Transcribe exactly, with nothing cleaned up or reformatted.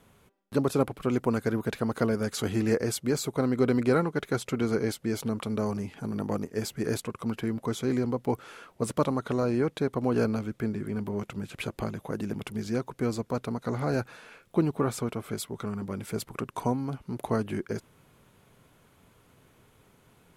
Jambo tena popote ulipo na karibu katika makala ya Kiswahili ya S B S. Uko na Migode Migerano katika studio za S B S na mtandaoni anwani ambao ni s b s dot com dot a u kwa Kiswahili, ambapo wazapata makala yote pamoja na vipindi vingine ambavyo tumechapisha pale kwa ajili ya matumizi yako. Pia wazapata makala haya kwenye ukurasa wetu wa Facebook anwani ambao ni facebook dot com mkwaju